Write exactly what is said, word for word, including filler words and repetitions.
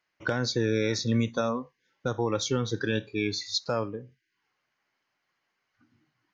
alcance es limitado, la población se cree que es estable.